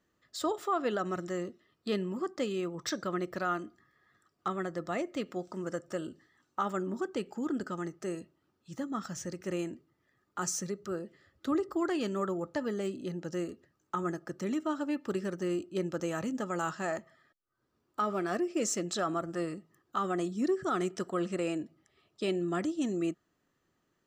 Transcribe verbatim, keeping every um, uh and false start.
சோஃபாவில் அமர்ந்து என் முகத்தையே உற்று கவனிக்கிறான். அவனது பயத்தை போக்கும் விதத்தில் அவன் முகத்தை கூர்ந்து கவனித்து இதமாக சிரிக்கிறேன். அச்சிரிப்பு துளிக்கூட என்னோடு ஒட்டவில்லை என்பது அவனுக்கு தெளிவாகவே புரிகிறது என்பதை அறிந்தவளாக அவன் அருகே சென்று அமர்ந்து அவனை இறுக அணைத்து கொள்கிறேன். என் மடியின் மீது